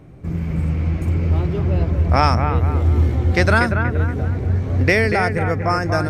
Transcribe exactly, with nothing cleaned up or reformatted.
हाँ कितना डेढ़ लाख रुपए पाँच दाना